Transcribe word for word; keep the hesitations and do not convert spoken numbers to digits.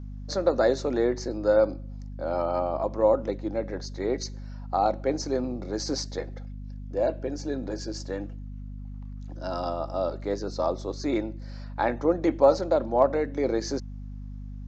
percent of the isolates in the uh, abroad, like United States, are penicillin resistant. They are penicillin resistant uh, uh, cases also seen, and twenty percent are moderately resistant